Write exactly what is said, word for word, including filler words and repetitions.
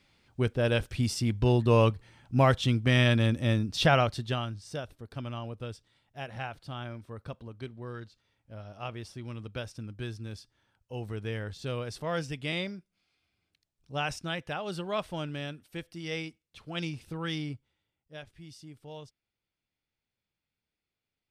with that F P C Bulldog marching band. And, and shout out to John Seth for coming on with us at halftime for a couple of good words. Uh, obviously one of the best in the business over there. So as far as the game last night, that was a rough one, man. fifty-eight twenty-three F P C Falls.